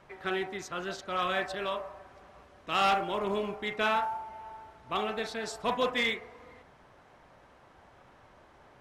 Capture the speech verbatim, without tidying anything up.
শিক্ষানীতি সাজেস্ট করা হয়েছিল তার মরহুম পিতা বাংলাদেশের স্থপতি